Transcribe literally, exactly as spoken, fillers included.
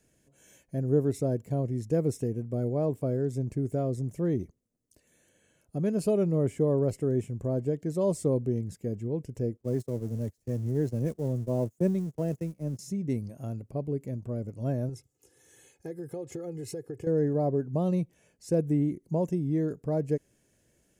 and Riverside counties devastated by wildfires in two thousand three. A Minnesota North Shore restoration project is also being scheduled to take place over the next ten years, and it will involve thinning, planting, and seeding on public and private lands. Agriculture Undersecretary Robert Bonney said the multi-year project